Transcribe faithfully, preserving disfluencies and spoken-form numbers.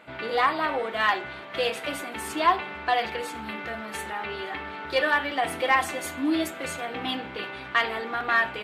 la laboral, que es esencial para el crecimiento de nuestra vida. Quiero darle las gracias muy especialmente al alma mater,